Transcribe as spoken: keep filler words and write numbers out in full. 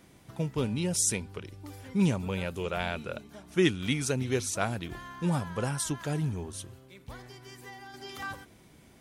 Companhia sempre. Minha mãe adorada, feliz aniversário, um abraço carinhoso.